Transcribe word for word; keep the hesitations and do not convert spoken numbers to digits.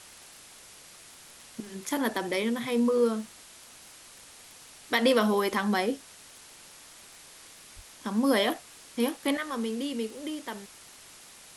Ừm, chắc là tầm đấy nó hay mưa. Bạn đi vào hồi tháng mấy? Tháng mười á? Thế á? Cái năm mà mình đi mình cũng đi tầm